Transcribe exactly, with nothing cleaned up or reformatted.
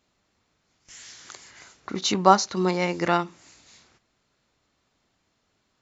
включи басту моя игра